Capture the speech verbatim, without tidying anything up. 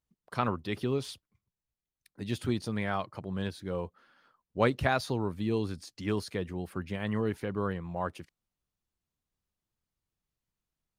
kind of ridiculous. They just tweeted something out a couple minutes ago. White Castle reveals its deal schedule for January, February, and March of